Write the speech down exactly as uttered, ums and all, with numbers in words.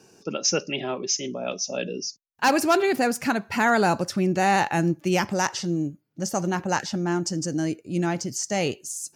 but that's certainly how it was seen by outsiders. I was wondering if there was kind of parallel between there and the Appalachian, the Southern Appalachian Mountains in the United States.